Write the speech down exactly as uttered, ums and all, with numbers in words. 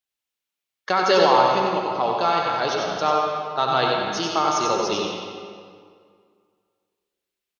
家姐話興隆後街係喺長洲，但係唔知巴士路線。